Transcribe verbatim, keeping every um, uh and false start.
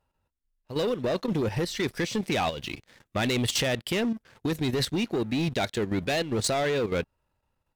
Hello and welcome to A History of Christian Theology. My name is Chad Kim. With me this week will be Doctor Ruben Rosario Rodriguez.